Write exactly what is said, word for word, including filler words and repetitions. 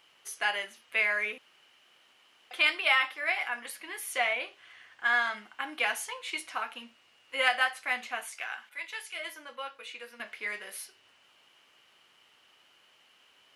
That is very, can be accurate, I'm just gonna say. Um, I'm guessing she's talking, yeah, that's Francesca. Francesca is in the book, but she doesn't appear this